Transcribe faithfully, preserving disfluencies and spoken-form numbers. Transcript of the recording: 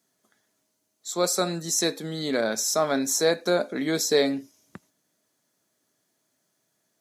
soixante-dix-sept mille cent vingt-sept Lieusaint